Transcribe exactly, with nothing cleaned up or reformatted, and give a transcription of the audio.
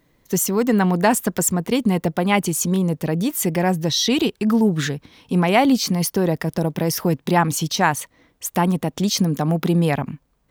то сегодня нам удастся посмотреть на это понятие семейной традиции гораздо шире и глубже. И моя личная история, которая происходит прямо сейчас, станет отличным тому примером.